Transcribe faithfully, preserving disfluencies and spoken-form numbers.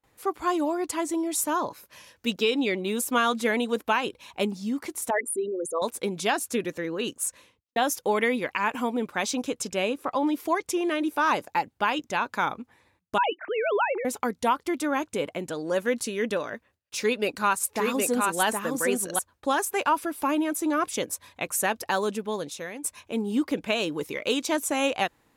for prioritizing yourself. Begin your new smile journey with Byte, and you could start seeing results in just two to three weeks. Just order your at-home impression kit today for only fourteen ninety-five at byte dot com. Byte Clear aligners are doctor-directed and delivered to your door. Treatment costs thousands Treatment costs less thousands than braces. Le- Plus, they offer financing options, accept eligible insurance, and you can pay with your H S A and